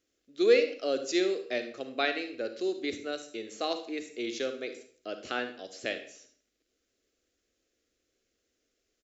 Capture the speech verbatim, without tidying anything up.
Doing a deal and combining the two businesses in Southeast Asia makes a ton of sense.